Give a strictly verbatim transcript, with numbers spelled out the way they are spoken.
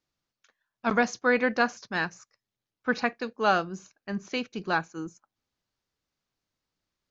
A respirator dust mask, protective gloves, and safety glasses